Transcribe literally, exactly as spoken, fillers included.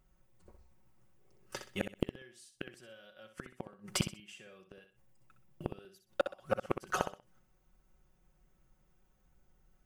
Yeah, there's there's a, a freeform T V show that was, oh gosh, what's it called?